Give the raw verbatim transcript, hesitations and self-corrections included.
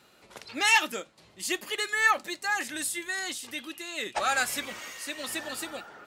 Merde! J'ai pris le mur! Putain, je le suivais! Je suis dégoûté! Voilà, c'est bon, c'est bon, c'est bon, c'est bon!